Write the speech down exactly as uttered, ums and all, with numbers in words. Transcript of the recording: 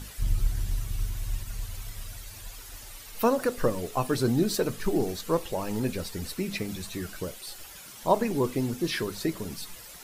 Final Cut Pro offers a new set of tools for applying and adjusting speed changes to your clips. I'll be working with this short sequence,